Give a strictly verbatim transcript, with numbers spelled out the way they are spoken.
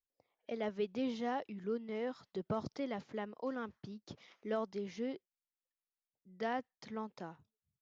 Elle avait déjà eu l'honneur de porter la flamme olympique lors des Jeux d'Atlanta.